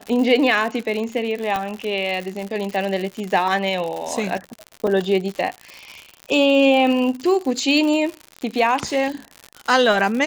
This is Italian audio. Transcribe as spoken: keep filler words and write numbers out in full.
ingegnati per inserirle anche, ad esempio, all'interno delle tisane o Sì. a- tipologie di tè. E mm, tu cucini? Ti piace? Allora, a me